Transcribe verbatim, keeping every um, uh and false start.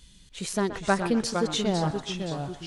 She sank back into the chair.